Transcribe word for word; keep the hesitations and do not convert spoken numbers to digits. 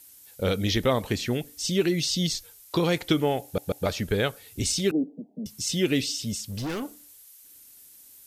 Euh, mais j'ai pas l'impression. S'ils réussissent correctement, bah, bah, bah super. Et s'ils, s'ils réussissent bien,